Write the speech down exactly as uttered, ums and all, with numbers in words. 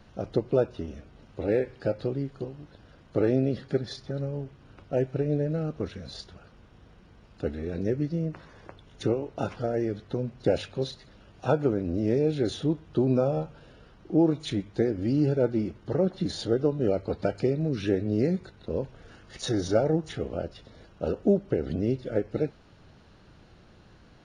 A to platí pre katolíkov, pre iných kresťanov, aj pre iné náboženstva. Takže ja nevidím, čo, aká je v tom ťažkosť, ak len nie, že sú tu na určité výhrady proti svedomiu ako takému, že niekto chce zaručovať a upevniť aj pre